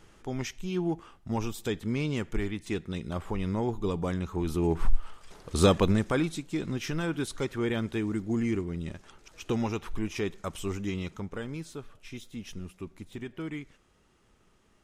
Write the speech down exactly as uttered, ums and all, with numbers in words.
Помощь Киеву может стать менее приоритетной на фоне новых глобальных вызовов. Западные политики начинают искать варианты урегулирования, что может включать обсуждение компромиссов, частичные уступки территорий,